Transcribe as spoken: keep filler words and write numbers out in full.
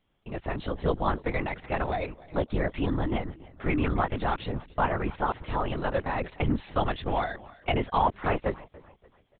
Essential to a blonde for your next getaway, like European linen, premium luggage options, buttery soft Italian leather bags, and so much more. And is all priced at